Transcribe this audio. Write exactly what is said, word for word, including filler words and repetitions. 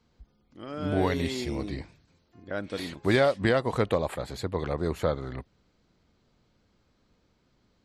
Ay, buenísimo, tío. Gran Torino. Voy a, voy a coger todas las frases, ¿eh? Porque las voy a usar.